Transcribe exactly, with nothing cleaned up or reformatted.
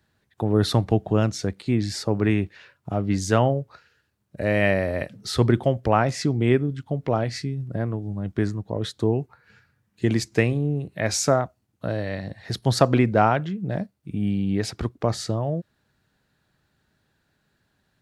conversou um pouco antes aqui sobre a visão é, sobre compliance, o medo de compliance, né, no, na empresa no qual estou, que eles têm essa é, responsabilidade, né, e essa preocupação